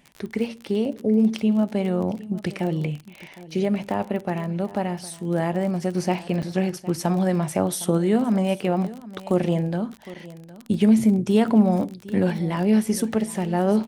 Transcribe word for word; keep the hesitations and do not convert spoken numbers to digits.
¿Tú crees que hubo un clima pero impecable? Yo ya me estaba preparando para sudar demasiado. Tú sabes que nosotros expulsamos demasiado sodio a medida que vamos corriendo. Y yo me sentía como los labios así súper salados